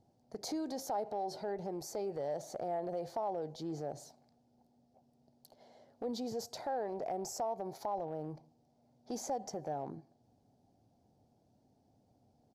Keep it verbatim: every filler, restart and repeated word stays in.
The two disciples heard him say this, and they followed Jesus. When Jesus turned and saw them following, he said to them,